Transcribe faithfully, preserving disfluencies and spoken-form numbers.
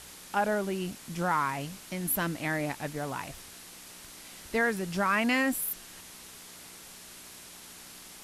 utterly dry in some area of your life. There is a dryness